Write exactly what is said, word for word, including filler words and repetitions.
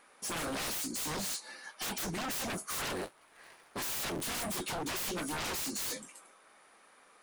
for licenses, attribution of credit is sometimes a condition of licensing.